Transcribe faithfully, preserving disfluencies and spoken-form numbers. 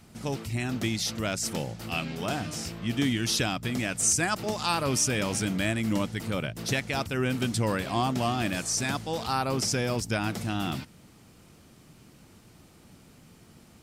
can be stressful unless you do your shopping at Sample Auto Sales in Manning, North Dakota. Check out their inventory online at sample auto sales dot com.